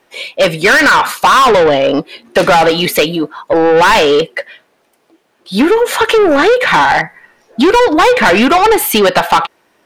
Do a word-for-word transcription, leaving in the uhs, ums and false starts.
If you're not following the girl that you say you like, you don't fucking like her. You don't like her. You don't want to see what the fuck